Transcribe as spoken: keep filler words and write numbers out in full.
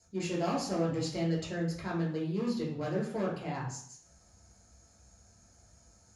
You should also understand the terms commonly used in weather forecasts.